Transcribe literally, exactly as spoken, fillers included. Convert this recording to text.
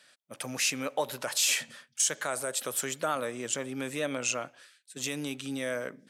no to musimy oddać, przekazać to coś dalej. Jeżeli my wiemy, że codziennie ginie